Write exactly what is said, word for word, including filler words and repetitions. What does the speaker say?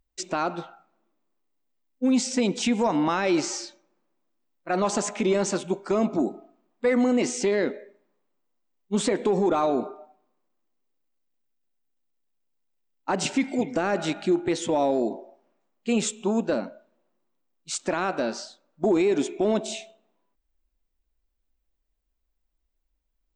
Estado, um incentivo a mais para nossas crianças do campo permanecer no setor rural. A dificuldade que o pessoal, quem estuda estradas, bueiros, ponte,